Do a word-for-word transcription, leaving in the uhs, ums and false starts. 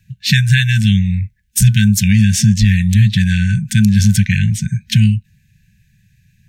现在那种资本主义的世界，你就会觉得真的就是这个样子，就